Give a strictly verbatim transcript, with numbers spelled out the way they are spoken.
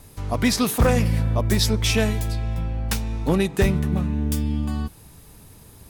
Ein bisschen frech, ein bisschen gescheit, und ich denk mir,